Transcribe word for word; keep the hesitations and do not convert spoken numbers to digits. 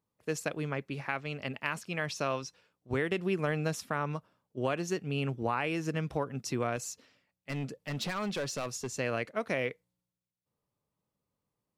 this that we might be having and asking ourselves, where did we learn this from? What does it mean? Why is it important to us? And and challenge ourselves to say, like, okay,